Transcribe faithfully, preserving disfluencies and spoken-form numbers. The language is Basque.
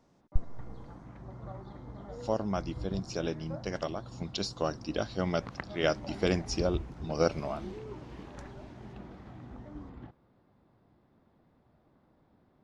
Forma diferentzialen integralak funtsezkoak dira geometria diferentzial modernoan.